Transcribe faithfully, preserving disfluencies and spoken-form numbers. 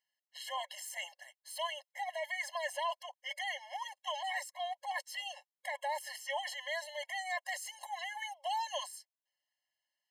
Jogue sempre, sonhe cada vez mais alto e ganhe muito mais com o Platin. Cadastre-se hoje mesmo e ganhe até cinco mil em bônus.